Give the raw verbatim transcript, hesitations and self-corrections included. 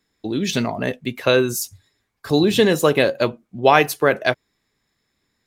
collusion on it, because collusion is like a, a widespread effort